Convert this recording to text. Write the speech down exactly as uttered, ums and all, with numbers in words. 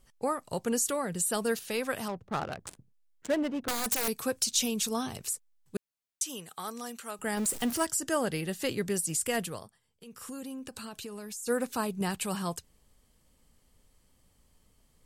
or open a store to sell their favorite health products. Trinity grads are equipped to change lives with fifteen online programs and flexibility to fit your busy schedule, including the popular Certified Natural Health